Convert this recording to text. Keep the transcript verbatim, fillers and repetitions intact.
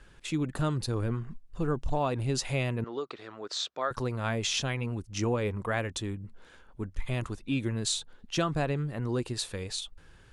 She would come to him, put her paw in his hand and look at him with sparkling eyes shining with joy and gratitude, would pant with eagerness, jump at him and lick his face.